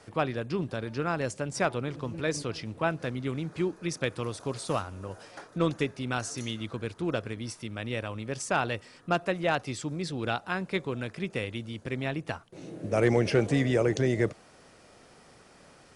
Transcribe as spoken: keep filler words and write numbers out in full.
ai quali la Giunta regionale ha stanziato nel complesso cinquanta milioni in più rispetto allo scorso anno. Non tetti massimi di copertura previsti in maniera universale, ma tagliati su misura anche con criteri di premialità. Daremo incentivi alle cliniche